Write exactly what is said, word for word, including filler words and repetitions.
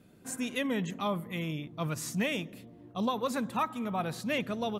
It's the image of a, of a snake. Allah wasn't talking about a snake. Allah was